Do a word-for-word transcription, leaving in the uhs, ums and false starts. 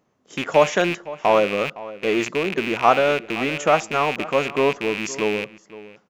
He cautioned, however, that it is going to be harder to win trust now because growth will be slower.